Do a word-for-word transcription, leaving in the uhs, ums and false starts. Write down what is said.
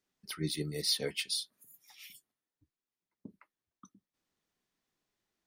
with resume searches.